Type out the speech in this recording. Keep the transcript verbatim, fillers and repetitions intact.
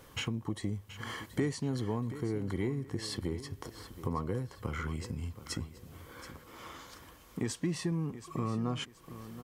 В нашем пути песня звонкая греет и светит, помогает по жизни идти. Из писем наш